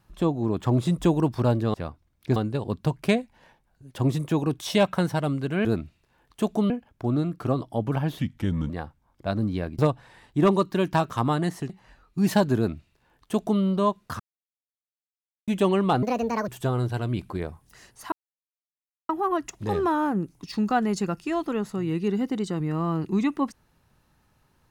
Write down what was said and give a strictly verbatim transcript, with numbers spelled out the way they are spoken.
쪽으로 정신적으로 불안정하죠. 그런데 어떻게 정신적으로 취약한 사람들은 조금 보는 그런 업을 할 수 있겠느냐라는 이야기. 그래서 이런 것들을 다 감안했을 때 의사들은 조금 더 규정을 만들어야 된다라고 주장하는 사람이 있고요. 상황을 조금만 네. 중간에 제가 끼어들어서 얘기를 해드리자면 의료법